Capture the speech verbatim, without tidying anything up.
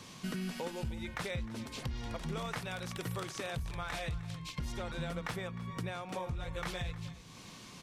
all over your cat. Applause now, that's the first half of my act. Started out a pimp, now I'm on like a Mac.